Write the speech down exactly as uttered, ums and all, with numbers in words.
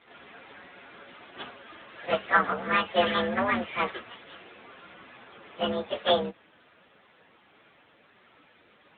แล้วก็ออกมาเจอแมงนวลครับตัวนี้จะเป็น